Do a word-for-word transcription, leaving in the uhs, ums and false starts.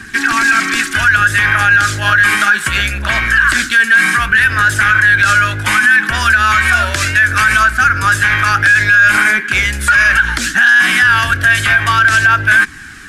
La pistola deja las cuarenta y cinco. Si tienes problemas, arréglalo con el corazón. Deja las armas, deja el R quince. Ella te llevará la persona.